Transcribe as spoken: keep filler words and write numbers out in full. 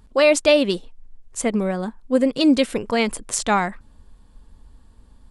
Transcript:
"Where's Davy?" said Marilla, with an indifferent glance at the star.